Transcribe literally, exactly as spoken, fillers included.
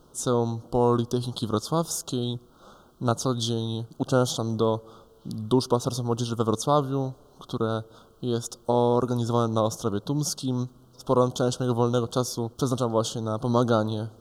Liceum Politechniki Wrocławskiej. Na co dzień uczęszczam do Duszpasterstwa Młodzieży we Wrocławiu, które jest organizowane na Ostrowie Tumskim. Sporą część mojego wolnego czasu przeznaczam właśnie na pomaganie